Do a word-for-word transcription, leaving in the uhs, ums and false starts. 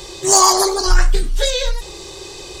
Blowing what I can feel.